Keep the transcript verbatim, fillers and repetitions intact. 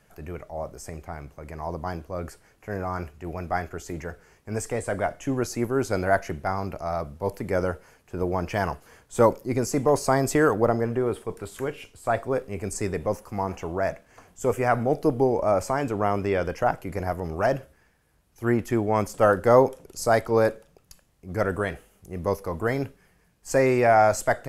To do it all at the same time, plug in all the bind plugs, turn it on, do one bind procedure. In this case, I've got two receivers and they're actually bound uh, both together to the one channel. So you can see both signs here. What I'm going to do is flip the switch, cycle it, and you can see they both come on to red. So if you have multiple uh, signs around the, uh, the track, you can have them red. Three, two, one, start, go. Cycle it, go to green. You both go green. Say uh, spect